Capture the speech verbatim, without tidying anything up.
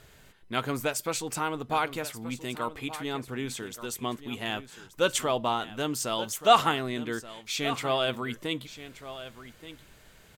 Now comes that special time of the podcast where we thank our Patreon producers. This month we have the Trellbot themselves, the Highlander, Chantrell Every. Thank you.